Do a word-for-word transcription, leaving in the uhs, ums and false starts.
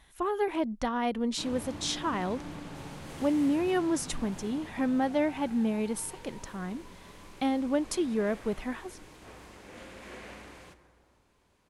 father had died when she was a child. When Miriam was twenty, her mother had married a second time and went to Europe with her husband.